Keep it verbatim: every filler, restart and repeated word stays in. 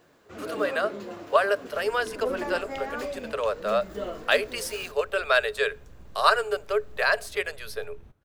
అద్భుతమైన వాళ్ళ త్రైమాసిక ఫలితాలు ప్రకటించిన తర్వాత ఐటీసీ హోటల్ మేనేజర్ ఆనందంతో డాన్స్ చేయడం చూశాను.